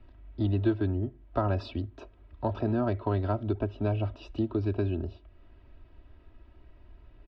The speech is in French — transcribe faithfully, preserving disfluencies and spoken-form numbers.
Il est devenu, par la suite, entraîneur et chorégraphe de patinage artistique aux États-Unis.